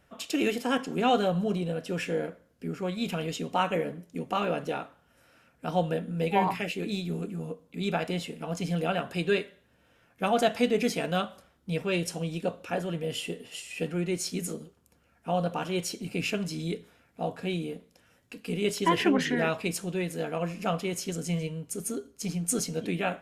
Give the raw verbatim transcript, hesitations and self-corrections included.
这个游戏它主要的目的呢，就是比如说一场游戏有八个人，有八位玩家，然后每每个人开始有一有有有一百点血，然后进行两两配对，然后在配对之前呢，你会从一个牌组里面选选出一对棋子，然后呢把这些棋你可以升级，然后可以给给这些棋子升级啊，可以凑对子啊，然后让这些棋子进行自自进行自行的对战。